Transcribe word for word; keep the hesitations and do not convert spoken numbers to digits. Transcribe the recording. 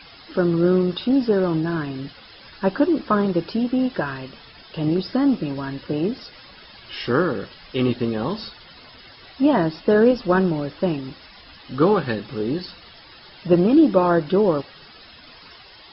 From room two oh nine. I couldn't find the T V guide. Can you send me one, please? Sure. Anything else? Yes, there is one more thing. Go ahead, please. The minibar door